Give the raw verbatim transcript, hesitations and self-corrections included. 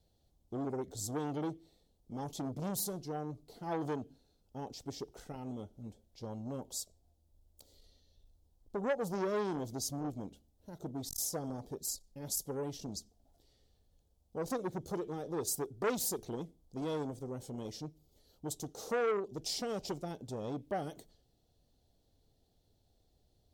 Ulrich Zwingli, Martin Bucer, John Calvin, Archbishop Cranmer and John Knox. But what was the aim of this movement? How could we sum up its aspirations? Well, I think we could put it like this, that basically the aim of the Reformation was to call the church of that day back